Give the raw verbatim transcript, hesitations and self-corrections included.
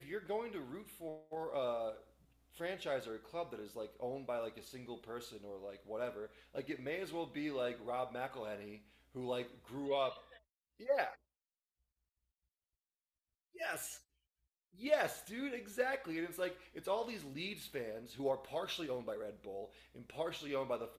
you're going to root for a franchise or a club that is like owned by like a single person or like whatever, like it may as well be like Rob McElhenney who like grew up. Yeah. Yes. Yes, dude, exactly. And it's like it's all these Leeds fans who are partially owned by Red Bull and partially owned by the